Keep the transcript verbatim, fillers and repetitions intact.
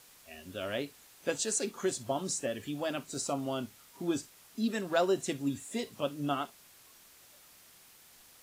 And, all right, that's just like Chris Bumstead. If he went up to someone who was even relatively fit but not